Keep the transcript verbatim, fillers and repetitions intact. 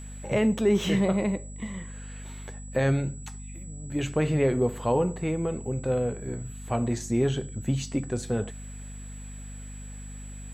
Endlich. ähm, wir sprechen ja über Frauenthemen und da äh, fand ich sehr wichtig, dass wir natürlich